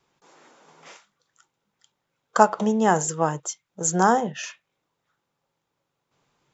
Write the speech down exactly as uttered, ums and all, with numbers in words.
как меня звать знаешь